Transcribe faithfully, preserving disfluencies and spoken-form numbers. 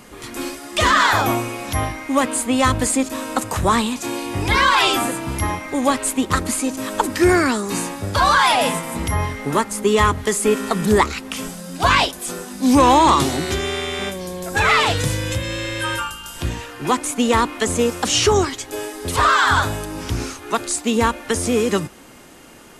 Go! What's the opposite of quiet? Noise! What's the opposite of girls? Boys! What's the opposite of black? White! Wrong! Right! What's the opposite of short? Tall! What's the opposite of